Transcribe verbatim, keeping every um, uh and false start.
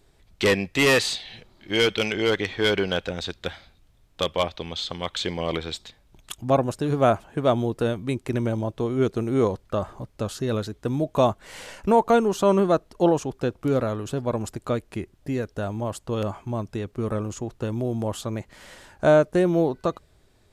Kenties yötön yökin hyödynnetään sitten tapahtumassa maksimaalisesti. Varmasti hyvä, hyvä muuten vinkki nimenomaan tuo yötön yö ottaa, ottaa siellä sitten mukaan. No Kainuussa on hyvät olosuhteet pyöräilyyn, se varmasti kaikki tietää maasto- ja maantiepyöräilyn suhteen muun muassa. Niin, ää, Teemu, ta-